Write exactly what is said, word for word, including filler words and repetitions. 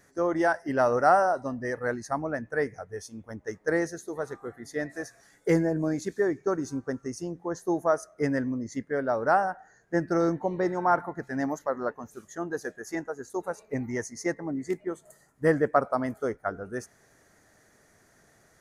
Victoria y La Dorada, donde realizamos la entrega de cincuenta y tres estufas ecoeficientes en el municipio de Victoria y cincuenta y cinco estufas en el municipio de La Dorada, dentro de un convenio marco que tenemos para la construcción de setecientas estufas en diecisiete municipios del departamento de Caldas.